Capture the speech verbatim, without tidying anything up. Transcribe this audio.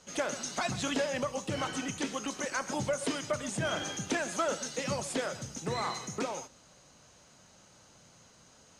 Algériens et marocains, martiniquais, guadeloupéens, provinciaux et parisiens, quinze, vingt et anciens, noirs, blancs.